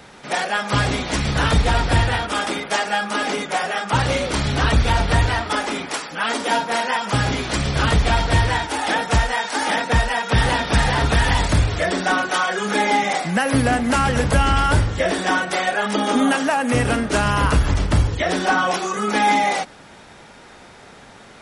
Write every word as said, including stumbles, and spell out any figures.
நல்ல நாளுதான் எல்லா நேரமும் நல்ல நேரம் தான் எல்லா ஊருமே